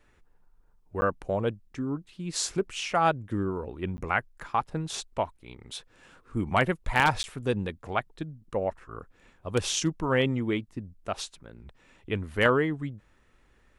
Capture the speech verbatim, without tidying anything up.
Whereupon a dirty, slipshod girl in black cotton stockings, who might have passed for the neglected daughter of a superannuated dustman, in very re-